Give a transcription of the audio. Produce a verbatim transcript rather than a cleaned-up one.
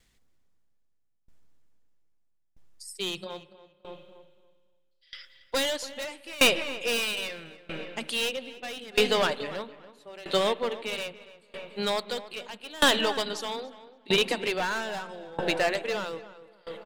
Sí, como... Bueno, sabes que eh, aquí en mi país he visto varios, ¿no? Sobre todo porque noto que aquí la- lo, cuando son clínicas privadas o hospitales privados,